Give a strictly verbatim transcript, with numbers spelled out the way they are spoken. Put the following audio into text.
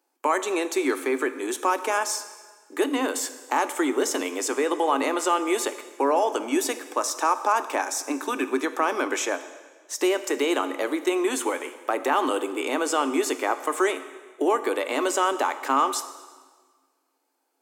Barging into your favorite news podcasts? Good news. Ad-free listening is available on Amazon Music, or all the music plus top podcasts included with your Prime membership. Stay up to date on everything newsworthy by downloading the Amazon Music app for free, or go to amazon dot com.